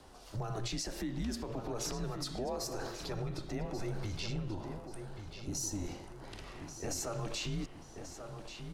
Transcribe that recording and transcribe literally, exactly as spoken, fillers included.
Uma notícia feliz para a população de Matos Costa, que há muito tempo vem pedindo esse, essa notícia.